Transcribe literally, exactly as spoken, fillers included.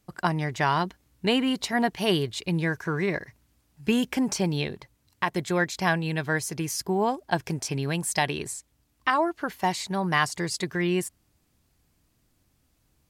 on your job, maybe turn a page in your career. Be continued at the Georgetown University School of Continuing Studies. Our professional master's degrees